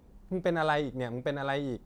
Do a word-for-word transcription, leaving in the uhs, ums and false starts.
มึงเป็นอะไรอีกเนี่ยมึงเป็นอะไรอีก